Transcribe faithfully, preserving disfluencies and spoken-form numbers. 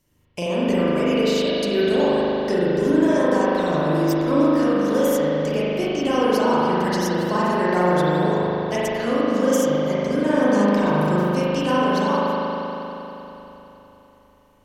And they're ready to ship to your door. Go to Blue Nile dot com and use promo code LISTEN to get fifty dollars off your purchase of five hundred dollars or more. That's code LISTEN at Blue Nile dot com for fifty dollars off.